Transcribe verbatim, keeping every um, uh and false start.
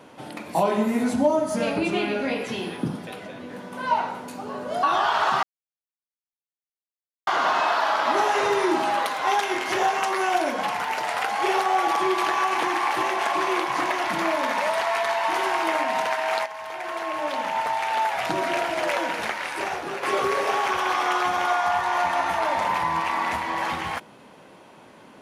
All you need is one, Sam. Okay, we made a great team. Ah! Ladies and gentlemen, your two thousand sixteen champions,